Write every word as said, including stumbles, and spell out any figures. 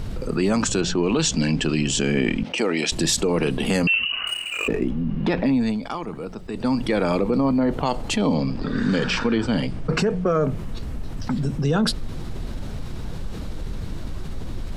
uh, the youngsters who are listening to these uh, curious, distorted hymns uh, get anything out of it that they don't get out of an ordinary pop tune. Mitch, what do you think? Kip, uh, the, the youngsters